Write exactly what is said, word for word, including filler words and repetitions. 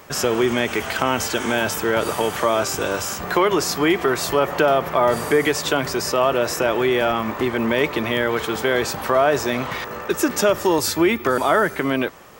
So we make a constant mess throughout the whole process. Cordless sweeper swept up our biggest chunks of sawdust that we um, even make in here, which was very surprising. It's a tough little sweeper. I recommend it